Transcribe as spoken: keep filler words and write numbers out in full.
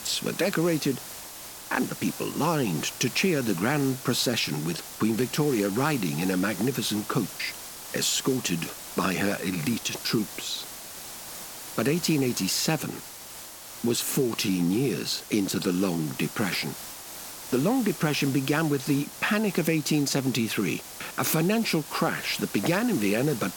lights were decorated, and the people lined to cheer the grand procession with Queen Victoria riding in a magnificent coach, escorted by her elite troops. But eighteen eighty-seven was fourteen years into the Long Depression. The Long Depression began with the Panic of eighteen seventy-three, a financial crash that began in Vienna but